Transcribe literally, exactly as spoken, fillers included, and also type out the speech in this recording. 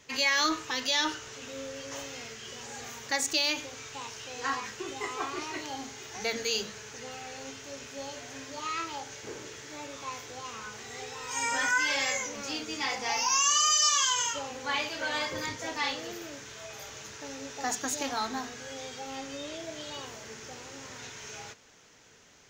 आगे आओ, आगे आओ, कस के डंडी। बस ये जीती ना जाए, मोबाइल के बगैर इतना अच्छा खाएंगे। कस कस के खाओ ना।